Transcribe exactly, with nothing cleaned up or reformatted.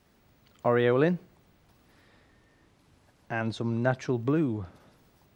aureolin and some natural blue.